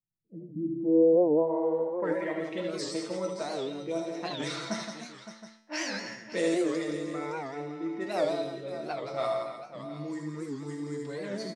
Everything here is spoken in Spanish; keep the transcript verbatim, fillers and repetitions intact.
Tipo, pues digamos que no sé cómo tal, de dónde salió, pero el man, literal, la verdad, muy, muy, muy, muy bueno.